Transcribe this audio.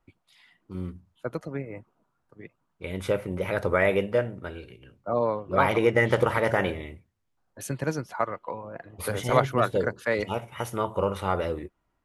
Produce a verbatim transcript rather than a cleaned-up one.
امم. فده طبيعي يعني. طبيعي. يعني انت شايف ان دي حاجه طبيعيه جدا، مال- اه اللي هو اه عادي طبعا جدا ان انت مش تروح حاجه تانية يعني. بس انت لازم تتحرك، اه يعني بس انت مش سبع عارف يا شهور على فكره اسطى، مش كفايه. عارف، حاسس ان هو قرار صعب قوي.